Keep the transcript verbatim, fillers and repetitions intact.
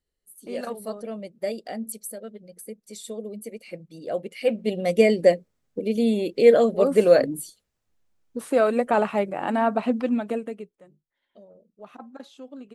ايه في اول الاخبار؟ فترة متضايقة انت بسبب انك سبتي الشغل وانت بتحبيه او بتحبي المجال ده؟ قولي لي ايه الاخبار بصي دلوقتي؟ بصي اقول لك على حاجه، انا بحب المجال ده جدا اه. وحابه الشغل